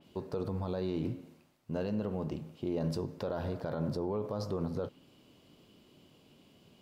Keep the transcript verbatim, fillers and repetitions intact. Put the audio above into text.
उत्तर तुम्हाला येईल नरेंद्र मोदी हे यांचं उत्तर आहे, कारण जवळपास दोन हजार